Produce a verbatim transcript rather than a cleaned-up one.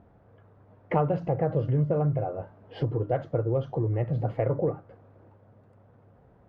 Cal destacar dos llums de l'entrada, suportats per dues columnetes de ferro colat.